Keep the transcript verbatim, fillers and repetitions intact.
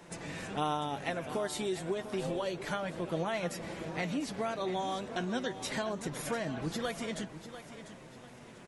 Uh, and of course, he is with the Hawaii Comic Book Alliance, and he's brought along another talented friend. Would you like to introduce?